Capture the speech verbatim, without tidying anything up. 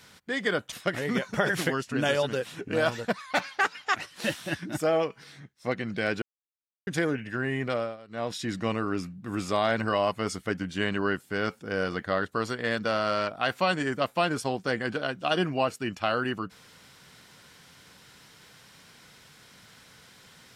Naked a fucking perfect. Worst Nailed it. Nailed yeah. it. So, fucking dad joke. Taylor Greene uh, announced she's going to res- resign her office effective January fifth as a congressperson, and uh, I find the, I find this whole thing. I, I, I didn't watch the entirety of her.